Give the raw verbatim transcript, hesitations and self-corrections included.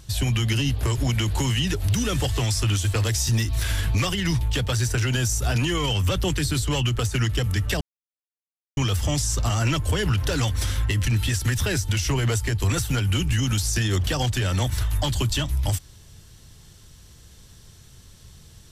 de grippe ou de Covid, d'où l'importance de se faire vacciner. Marie-Lou, qui a passé sa jeunesse à Niort, va tenter ce soir de passer le cap des quarts. La France a un incroyable talent. Et puis une pièce maîtresse de Choré Basket en National deux, du haut de ses quarante et un ans, entretient en